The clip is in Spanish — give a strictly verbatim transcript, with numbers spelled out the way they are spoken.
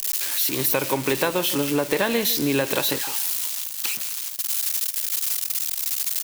sin estar completados los laterales ni la trasera.